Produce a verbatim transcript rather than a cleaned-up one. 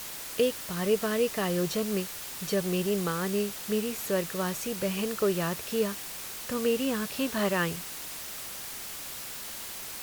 एक पारिवारिक आयोजन में जब मेरी माँ ने मेरी स्वर्गवासी बहन को याद किया तो मेरी आँखें भर आईं।